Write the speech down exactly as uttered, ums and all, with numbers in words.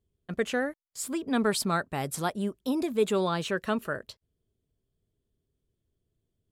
temperature, Sleep Number smart beds let you individualize your comfort.